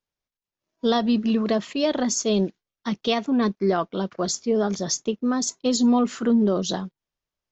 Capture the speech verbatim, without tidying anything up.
La bibliografia recent a què ha donat lloc la qüestió dels estigmes és molt frondosa.